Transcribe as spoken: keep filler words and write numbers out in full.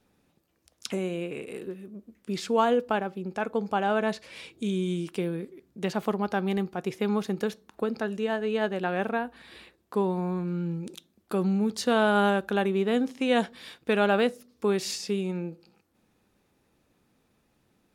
eh, visual para pintar con palabras y que de esa forma también empaticemos. Entonces cuenta el día a día de la guerra con, con mucha clarividencia, pero a la vez pues sin